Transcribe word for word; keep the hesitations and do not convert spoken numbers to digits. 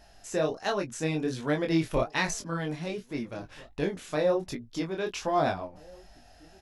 Sell Alexander's remedy for asthma and hay fever. Don't fail to give it a trial.